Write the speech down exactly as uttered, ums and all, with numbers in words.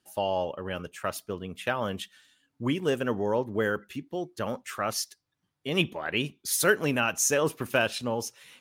fall around the trust building challenge. We live in a world where people don't trust anybody, certainly not sales professionals.